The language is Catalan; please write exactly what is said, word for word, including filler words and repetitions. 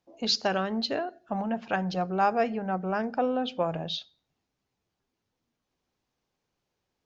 És taronja amb una franja blava i una blanca en les vores.